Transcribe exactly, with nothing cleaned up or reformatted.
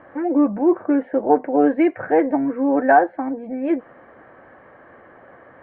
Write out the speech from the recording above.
Longue-Boucle se reposait près d'Enjolras, indigné.